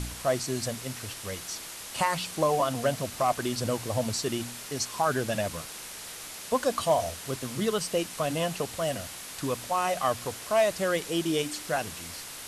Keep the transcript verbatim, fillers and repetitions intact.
prices and interest rates, cash flow on rental properties in Oklahoma City is harder than ever. Book a call with the Real Estate Financial Planner to apply our proprietary eighty-eight strategies